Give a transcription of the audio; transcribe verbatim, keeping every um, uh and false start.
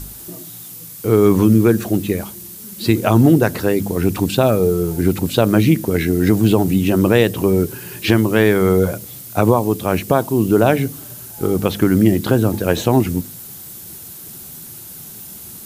euh, vos nouvelles frontières. C'est un monde à créer, quoi. Je trouve ça, euh, je trouve ça magique, quoi. Je, je vous envie. J'aimerais être, euh, j'aimerais euh, avoir votre âge, pas à cause de l'âge, euh, parce que le mien est très intéressant. Je vous